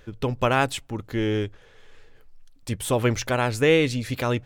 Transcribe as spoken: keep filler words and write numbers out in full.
estão parados porque tipo, só vem buscar às dez e fica ali